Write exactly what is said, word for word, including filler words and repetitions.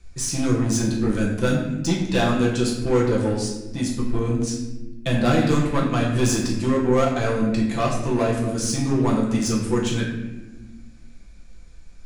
I see no reason to prevent them. Deep down they're just poor devils, these baboons. And I don't want my visit to Gurabora Island to cost the life of a single one of these unfortunate